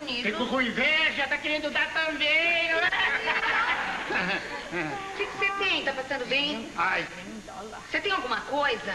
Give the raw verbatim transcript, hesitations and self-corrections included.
Fico com inveja, tá querendo dar também, não é? O que você tem? Tá passando bem? Ai. Você tem alguma coisa?